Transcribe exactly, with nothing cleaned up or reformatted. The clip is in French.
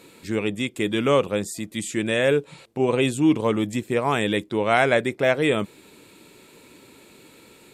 juridique et de l'ordre institutionnel pour résoudre le différend électoral, a déclaré un